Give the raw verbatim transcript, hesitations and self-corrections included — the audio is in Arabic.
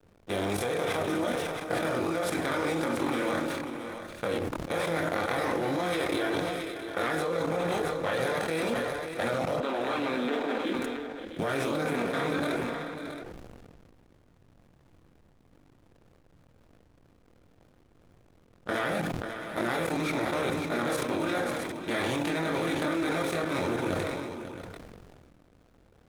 يعني انت لحد دلوقتي احنا بنقول نفس الكلام اللي انت بتقوله دلوقتي. طيب احنا انا والله يعني انا عايز اقول لك برضه بعيدها تاني، انا بقدر والله من اللي احنا فيه، وعايز اقول لك ان الكلام ده انا عارف انا عارف ومش معترض، انا بس بقول لك يعني يمكن انا بقول الكلام ده لنفسي قبل ما اقوله لك.